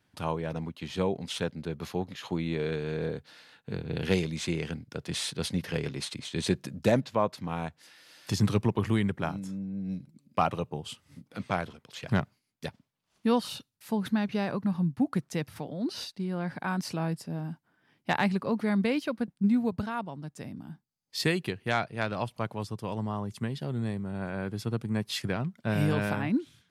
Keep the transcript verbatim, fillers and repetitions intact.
houden, ja, dan moet je zo ontzettende bevolkingsgroei uh, uh, realiseren. Dat is, dat is niet realistisch. Dus het dempt wat, maar... Het is een druppel op een gloeiende plaat. Een paar druppels. Een paar druppels, ja. ja. ja. Jos, volgens mij heb jij ook nog een boekentip voor ons, die heel erg aansluit, uh, ja, eigenlijk ook weer een beetje op het nieuwe Brabander thema. Zeker, ja, ja. De afspraak was dat we allemaal iets mee zouden nemen. Uh, dus dat heb ik netjes gedaan. Uh, heel fijn.